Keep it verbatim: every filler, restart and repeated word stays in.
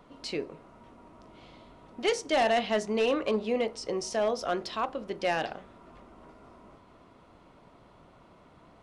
two. This data has name and units in cells on top of the data.